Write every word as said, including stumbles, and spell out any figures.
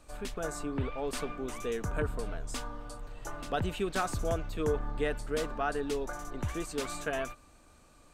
frequency will also boost their performance. But if you just want to get great body look, increase your strength,